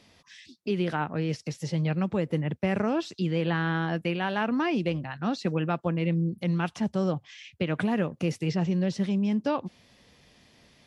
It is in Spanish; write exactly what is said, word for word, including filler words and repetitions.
y diga, oye, es que este señor no puede tener perros, y dé la, de la alarma y venga, ¿no? Se vuelva a poner en, en marcha todo. Pero claro, que estéis haciendo el seguimiento...